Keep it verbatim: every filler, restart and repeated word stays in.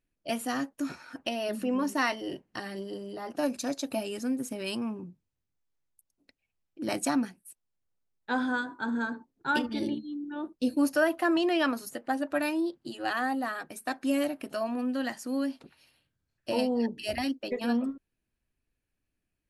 Exacto. Eh, fuimos Ujú. al, al Alto del Chocho, que ahí es donde se ven las llamas. Ajá, ajá. Ay, qué Y, lindo. y justo de camino, digamos, usted pasa por ahí y va a la, esta piedra que todo mundo la sube, eh, la Oh, piedra del qué Peñón. lindo.